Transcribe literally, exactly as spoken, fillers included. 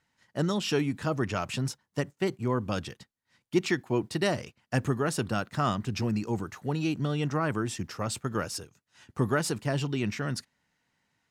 And they'll show you coverage options that fit your budget. Get your quote today at Progressive dot com to join the over twenty-eight million drivers who trust Progressive. Progressive Casualty Insurance.